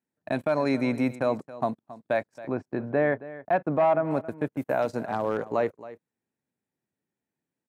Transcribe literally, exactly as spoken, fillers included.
And finally, the detailed pump specs listed there at the bottom with the fifty thousand hour life.